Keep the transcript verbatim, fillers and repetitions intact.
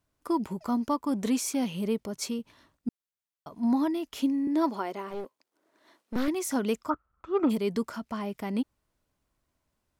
को भूकम्पको दृश्य हेरेपछि मनै खिन्न भएर आयो। मानिसहरूले कति धेरै दुःख पाएका नि!